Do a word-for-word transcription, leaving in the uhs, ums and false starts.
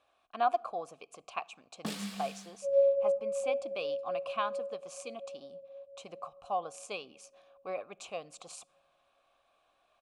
Another cause of its attachment to these places has been said to be on account of the vicinity to the polar seas, where it returns to spring.